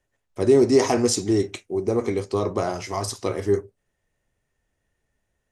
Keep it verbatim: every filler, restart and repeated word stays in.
فدي دي حل مناسب ليك، وقدامك الاختيار بقى، شوف عايز تختار ايه فيهم.